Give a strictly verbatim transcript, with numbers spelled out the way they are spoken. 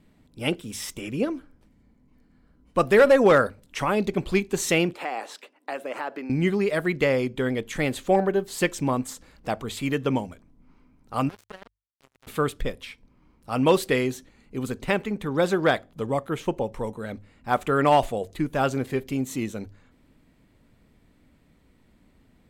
Yankee Stadium? But there they were, trying to complete the same task as they had been nearly every day during a transformative six months that preceded the moment. On the first pitch. On most days, it was attempting to resurrect the Rutgers football program after an awful two thousand fifteen season.